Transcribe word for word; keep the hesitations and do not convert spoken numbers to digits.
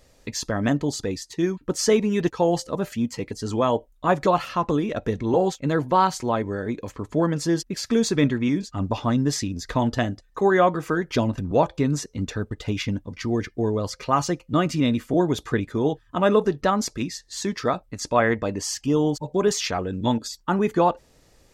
experimental space too, but saving you the cost of a few tickets as well. I've got happily a bit lost in their vast library of performances, exclusive interviews, and behind-the-scenes content. Choreographer Jonathan Watkins' interpretation of George Orwell's classic nineteen eighty-four was pretty cool, and I love the dance piece, Sutra, inspired by the skills of Buddhist Shaolin monks. And we've got